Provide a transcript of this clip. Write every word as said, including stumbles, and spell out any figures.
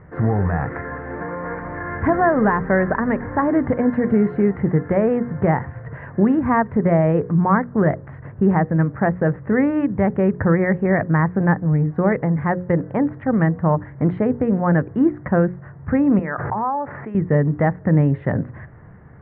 Swomack. Hello, Laughers. I'm excited to introduce you to today's guest. We have today Mark Litz. He has an impressive three-decade career here at Massanutten Resort and has been instrumental in shaping one of East Coast's premier all-season destinations.